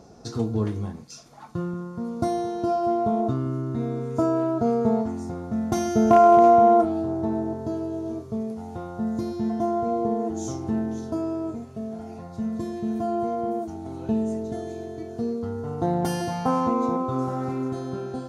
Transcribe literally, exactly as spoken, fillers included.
It's called Worry Manx.